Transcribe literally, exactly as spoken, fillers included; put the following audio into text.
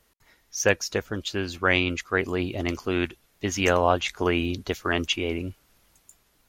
Sex differences range greatly and include physiologically differentiating.